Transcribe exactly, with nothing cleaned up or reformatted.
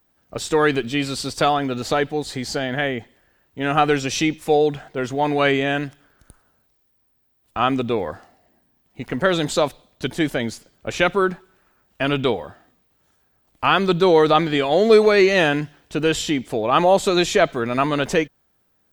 A story that Jesus is telling the disciples. He's saying, hey, you know how there's a sheepfold? There's one way in. I'm the door. He compares himself to two things, a shepherd and a door. I'm the door. I'm the only way in to this sheepfold. I'm also the shepherd, and I'm going to take